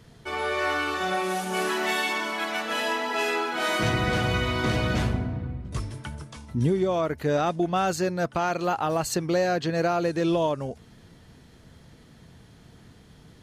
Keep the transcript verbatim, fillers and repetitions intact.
New York, Abu Mazen parla all'Assemblea Generale dell'ONU.